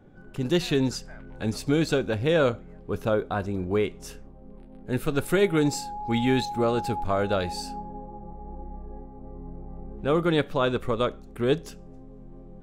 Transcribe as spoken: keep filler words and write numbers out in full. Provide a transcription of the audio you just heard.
conditions and smooths out the hair without adding weight. And for the fragrance, we used Relative Paradise. Now we're going to apply the product Grid.